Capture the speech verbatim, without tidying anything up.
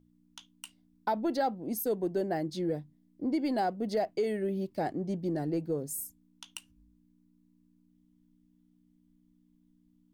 Abuja bụ isi obodo Naịjirịa. Ndị bi na Abuja erughị ka ndị bi na Lagos.